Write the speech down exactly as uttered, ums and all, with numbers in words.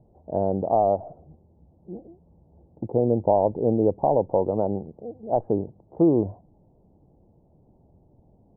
and uh, became involved in the Apollo program, and actually through